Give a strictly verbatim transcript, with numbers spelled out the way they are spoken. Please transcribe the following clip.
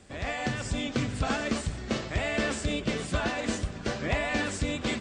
É assim que faz, é assim que faz, é assim que